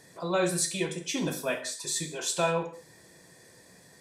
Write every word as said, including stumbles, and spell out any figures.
allows the skier to tune the flex to suit their style,